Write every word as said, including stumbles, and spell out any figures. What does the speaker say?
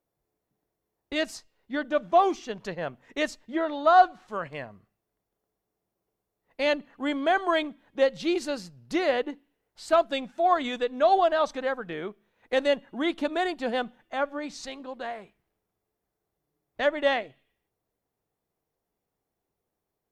It's your devotion to Him. It's your love for Him. And remembering that Jesus did something for you that no one else could ever do, and then recommitting to Him every single day. Every day.